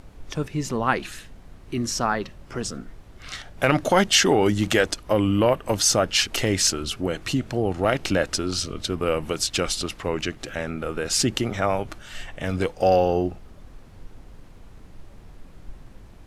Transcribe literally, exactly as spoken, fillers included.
of his life inside prison. And I'm quite sure you get a lot of such cases where people write letters to the Wits Justice Project and they're seeking help, and they're all